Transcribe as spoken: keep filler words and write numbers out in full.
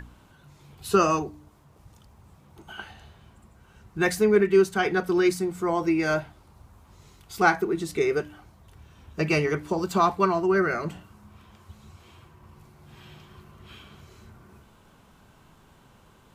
So the next thing we're going to do is tighten up the lacing for all the uh, slack that we just gave it. Again, you're going to pull the top one all the way around.